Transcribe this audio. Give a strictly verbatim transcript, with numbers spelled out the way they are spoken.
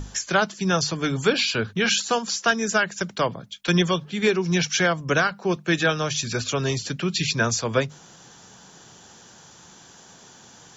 strat finansowych wyższych, niż są w stanie zaakceptować. To niewątpliwie również przejaw braku odpowiedzialności ze strony instytucji finansowej